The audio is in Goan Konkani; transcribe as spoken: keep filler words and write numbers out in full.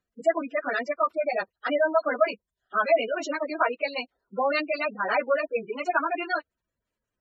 तिच्या कुडीतल्या खणांचे कपचे गेल्यात आणि रंग खडबडीत. हांवें रेनोव्हेशना खातीर फारीक केल्लें. गवळ्यान केल्ल्या झाडाय बोड्या पेंटिंगाच्या कामा खातीर न्हय.